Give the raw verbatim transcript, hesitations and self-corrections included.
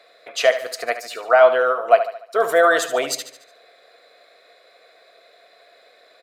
check if it's connected to your router, or like, there are various ways to